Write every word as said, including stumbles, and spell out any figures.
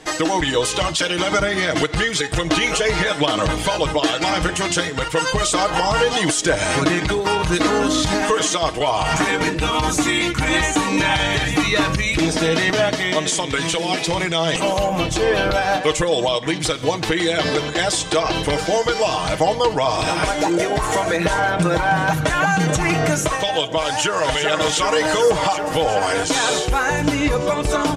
The rodeo starts at eleven a.m. with music from D J Headliner, followed by live entertainment from Chris Artois and Newstead. Chris Artois. On Sunday, July twenty-ninth. The Trail Ride leaves at one p.m. with S. Dot performing live on the ride. Followed by Jeremy and the Zonico Hot Boys.